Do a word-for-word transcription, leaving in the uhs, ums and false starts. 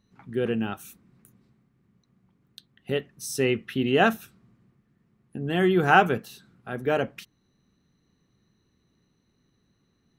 good enough. Hit Save P D F, and there you have it. I've got a